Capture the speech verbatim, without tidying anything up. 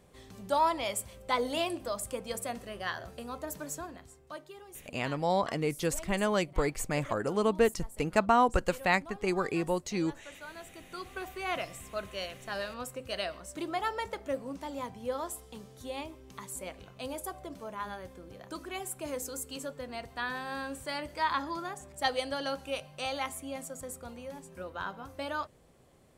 dones, talentos que Dios te ha entregado en otras personas. Animal, and it just kind of like breaks my heart a little bit to think about, but the fact that they were able to tú prefieres, porque sabemos que queremos. Primeramente, pregúntale a Dios en quién hacerlo. En esta temporada de tu vida, ¿tú crees que Jesús quiso tener tan cerca a Judas, sabiendo lo que él hacía en sus escondidas? Robaba, pero